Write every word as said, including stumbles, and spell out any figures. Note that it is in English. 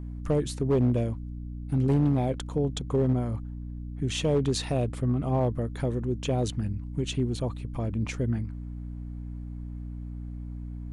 approached the window, and leaning out called to Grimaud, who showed his head from an arbour covered with jasmine, which he was occupied in trimming.